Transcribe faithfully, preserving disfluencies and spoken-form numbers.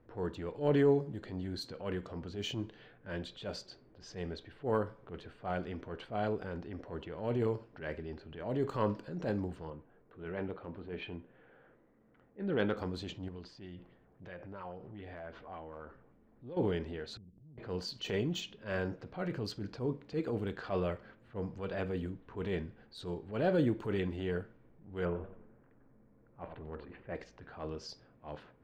import your audio, you can use the audio composition and just the same as before, go to File, Import File, and import your audio, drag it into the audio comp, and then move on to the render composition. In the render composition, you will see that now we have our logo in here. So particles changed, and the particles will take over the color from whatever you put in. So whatever you put in here will afterwards affect the colors of